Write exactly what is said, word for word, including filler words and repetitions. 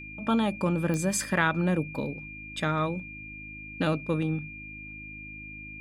Pané konverze schrábne rukou. Čau. Neodpovím.